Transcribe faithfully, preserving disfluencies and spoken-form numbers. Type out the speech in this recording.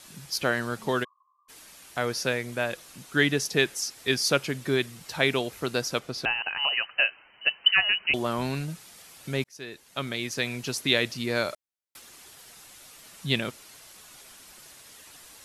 starting recording, I was saying that Greatest Hits is such a good title for this episode. Alone makes it amazing. Just the idea, you know,